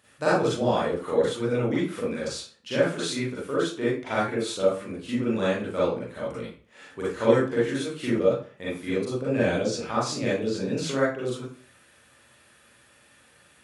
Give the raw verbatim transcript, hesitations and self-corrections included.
That was why, of course, within a week from this, Jeff received the first big packet of stuff from the Cuban Land Development Company, with colored pictures of Cuba and fields of bananas and haciendas and insurrectos with